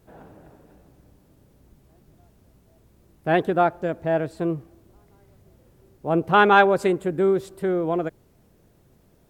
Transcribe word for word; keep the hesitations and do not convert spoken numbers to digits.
Thank you, Doctor Patterson. One time I was introduced to one of the